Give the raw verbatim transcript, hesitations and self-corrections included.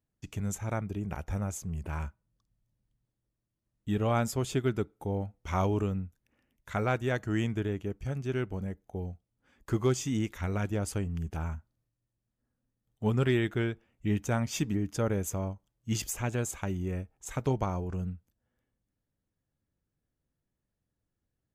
지키는 사람들이 나타났습니다. 이러한 소식을 듣고 바울은 갈라디아 교인들에게 편지를 보냈고 그것이 이 갈라디아서입니다. 오늘 읽을 일 장 십일 절에서 이십사 절 사이에 사도 바울은